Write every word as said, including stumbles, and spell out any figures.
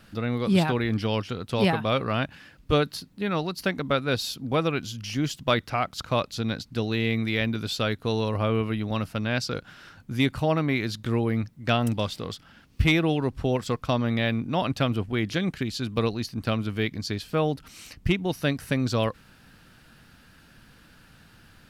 Then we've got yeah. the story in Georgia to talk yeah. about, right? But, you know, let's think about this. Whether it's juiced by tax cuts and it's delaying the end of the cycle or however you want to finesse it, the economy is growing gangbusters. Payroll reports are coming in, not in terms of wage increases, but at least in terms of vacancies filled. People think things are